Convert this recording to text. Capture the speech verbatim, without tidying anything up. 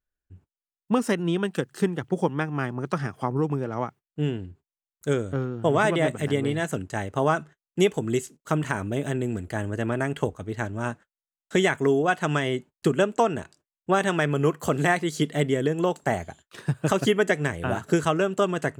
เมื่อเซนส์นี้มันเกิดขึ้นกับผู้คนมากมายมันก็ต้องหาความร่วมมือแล้วอ่ะอืมเออผมว่าไอเดียไอเดียนี้น่าสนใจเพราะว่านี่ผมลิสต์คำถามไว้อันนึงเหมือนกันว่าจะมานั่งถกกับพี่ธานว่าคืออยากรู้ว่าทำไมจุดเริ่มต้นอ่ะว่าทำไมมนุษย์คนแรกที่คิดไอเดียเรื่องโลกแตกอ่ะ เขาคิดมาจากไหนวะคือเขาเริ่มต้นมาจาก